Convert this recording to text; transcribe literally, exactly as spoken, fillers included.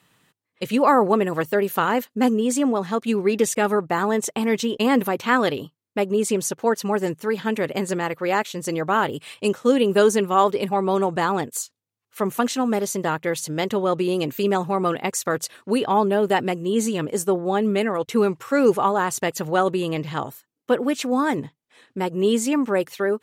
If you are a woman over thirty-five, magnesium will help you rediscover balance, energy, and vitality. Magnesium supports more than three hundred enzymatic reactions in your body, including those involved in hormonal balance. From functional medicine doctors to mental well-being and female hormone experts, we all know that magnesium is the one mineral to improve all aspects of well-being and health. But which one? Magnesium Breakthrough